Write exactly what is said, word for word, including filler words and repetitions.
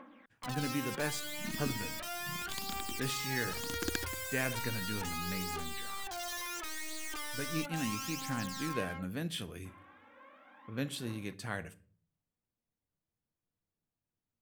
I'm gonna be the best husband. This year, Dad's gonna do an amazing job. But you, you know, you keep trying to do that, and eventually, eventually you get tired of